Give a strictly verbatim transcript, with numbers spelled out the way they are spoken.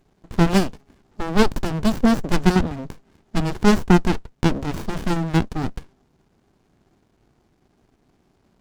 Colette, who works in business development when I first started at the social network.